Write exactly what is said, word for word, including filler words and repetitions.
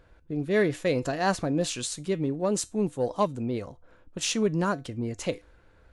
Being very faint, I asked my mistress to give me one spoonful of the meal, but she would not give me a taste.